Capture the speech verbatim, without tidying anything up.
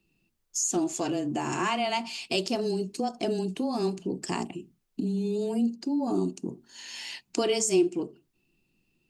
São fora da área, né? É que é muito, é muito amplo, cara. Muito amplo. Por exemplo.